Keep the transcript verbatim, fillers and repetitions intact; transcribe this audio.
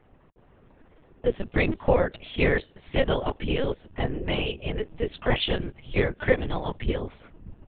The Supreme Court hears civil appeals and may, in its discretion, hear criminal appeals.